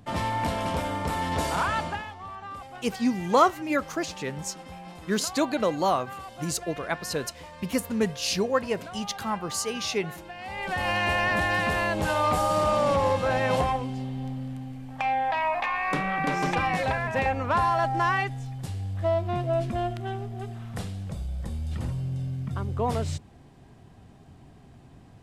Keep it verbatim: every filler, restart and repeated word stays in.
If you love Mere Christians, you're still going to love these older episodes because the majority of each conversation no, they won't. Silent and violet night. I'm gonna